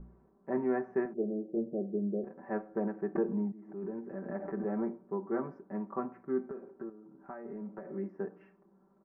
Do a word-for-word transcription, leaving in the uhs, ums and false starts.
N U S says donations have been have benefited needy students and academic programs and contributed to high-impact research.